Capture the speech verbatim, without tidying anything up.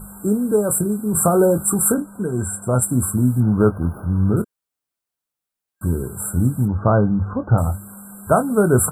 in der Fliegenfalle zu finden ist, was die Fliegen wirklich mögen. Fliegenfallenfutter, dann würde